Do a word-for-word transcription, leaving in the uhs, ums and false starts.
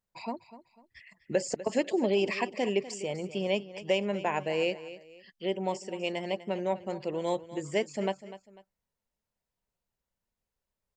صح؟ بس ثقافتهم غير، حتى اللبس يعني انت هناك دايما بعبايات، غير مصر. هنا هناك ممنوع بنطلونات بالذات في مكة.